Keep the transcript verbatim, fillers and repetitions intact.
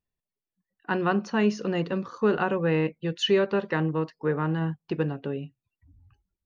Anfantais o wneud ymchwil ar y we yw trio darganfod gwefannau dibynadwy.